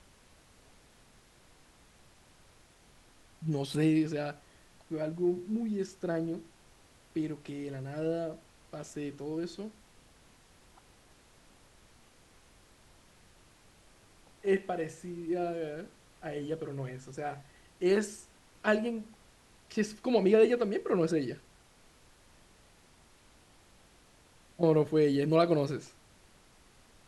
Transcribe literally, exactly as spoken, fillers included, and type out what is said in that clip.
No sé, o sea, fue algo muy extraño, pero que de la nada pase todo eso, es parecida a ella, pero no es. O sea, es alguien que es como amiga de ella también, pero no es ella. O no fue ella, no la conoces.